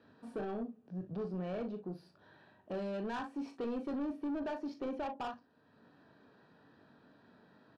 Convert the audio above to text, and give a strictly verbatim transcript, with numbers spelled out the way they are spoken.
ação dos médicos é, na assistência, no ensino da assistência ao parto.